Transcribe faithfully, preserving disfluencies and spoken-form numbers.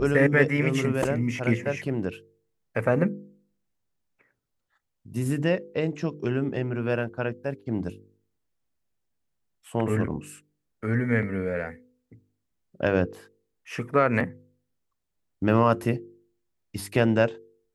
bölümünde Sevmediğim ömrü için veren silmiş karakter geçmiş. kimdir? Efendim? Dizide en çok ölüm emri veren karakter kimdir? Son Öl sorumuz. ölüm emri veren. Evet. Şıklar ne? Memati, İskender,